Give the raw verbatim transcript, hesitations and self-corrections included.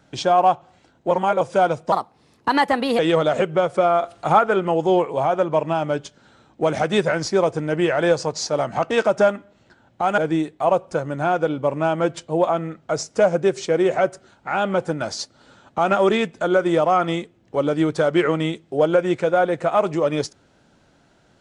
إشارة. والمال الثالث طلب. أما تنبيه أيها الأحبة، فهذا الموضوع وهذا البرنامج والحديث عن سيرة النبي عليه الصلاة والسلام، حقيقة أنا الذي أردته من هذا البرنامج هو أن أستهدف شريحة عامة الناس. أنا أريد الذي يراني والذي يتابعني والذي كذلك أرجو أن يست